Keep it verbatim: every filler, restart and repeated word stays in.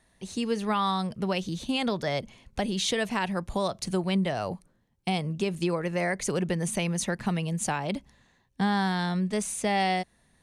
he was wrong the way he handled it, but he should have had her pull up to the window and give the order there because it would have been the same as her coming inside. Um, this said,